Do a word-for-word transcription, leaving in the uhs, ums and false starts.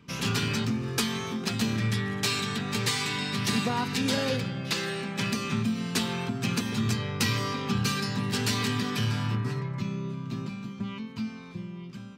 Keep off the edge.